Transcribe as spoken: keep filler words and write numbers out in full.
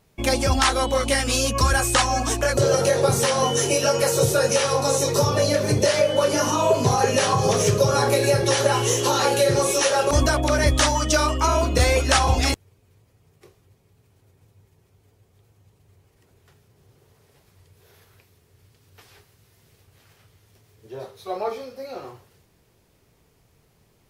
Que yo hago porque mi corazón recuerda lo que pasó y lo que sucedió. Cause you call me every day when you're home alone. Con la criatura, ay qué hermosura. Pregunta por el tuyo all day long. Ya. ¿Slow motion tem o não?